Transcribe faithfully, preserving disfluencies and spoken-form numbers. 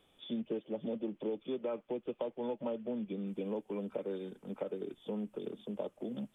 simțesc la modul propriu, dar pot să fac un loc mai bun din, din locul în care, în care sunt, sunt acum.